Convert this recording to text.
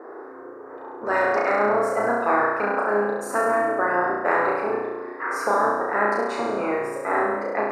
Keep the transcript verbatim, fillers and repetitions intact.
Land animals in the park include southern brown bandicoot, swamp antichinus, and a